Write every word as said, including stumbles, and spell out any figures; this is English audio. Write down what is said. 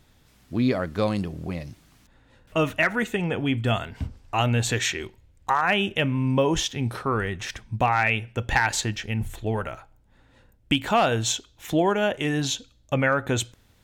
We are going to win. Of everything that we've done on this issue, I am most encouraged by the passage in Florida, because Florida is America's